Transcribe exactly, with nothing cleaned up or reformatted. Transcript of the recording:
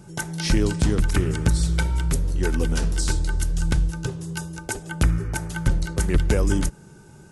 Shield your fears, your laments. From your belly